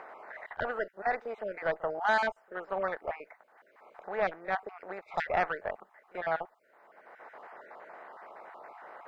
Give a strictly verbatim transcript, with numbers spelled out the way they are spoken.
It was like, medication would be like the last resort, like, we have nothing, we've tried everything, you know?